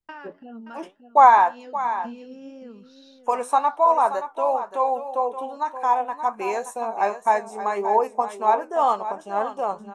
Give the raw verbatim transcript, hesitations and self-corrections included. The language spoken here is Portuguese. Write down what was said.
Uns quatro. Deus. Foram só na paulada, tô, tô, tô, tudo na cara, na cabeça. Aí o cara desmaiou e continuaram dando, continuaram dando.